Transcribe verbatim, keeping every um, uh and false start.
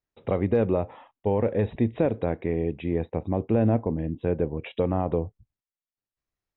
travidebla por esti certa ke ĝi estas malplena komence de voĉdonado.